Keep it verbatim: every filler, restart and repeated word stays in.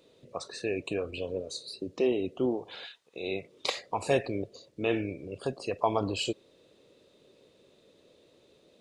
parce que c'est eux qui doivent gérer la société et tout. Et en fait, m- même, en fait, il y a pas mal de choses